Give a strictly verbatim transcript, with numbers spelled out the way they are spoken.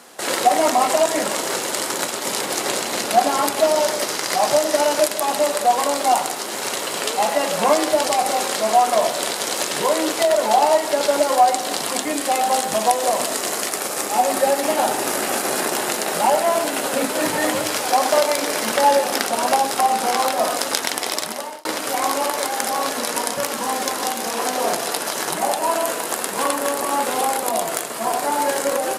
त्यांना मातातील त्यांना आमचं आपण घरातच पासत जगवला आता गोंयच्या पासत जगवलो गोंयचेर वायट जाताले वायट चुकीन काडपाक जगवलो आनी जेन्ना लायन इंडस्ट्री कंपनी इटाली सामान पास जगवलो